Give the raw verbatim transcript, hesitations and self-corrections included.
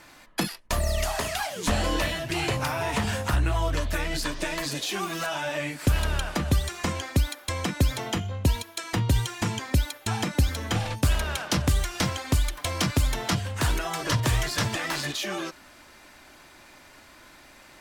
Jalebi, I, I know the things, the things that you like. I know the things, the things that you like.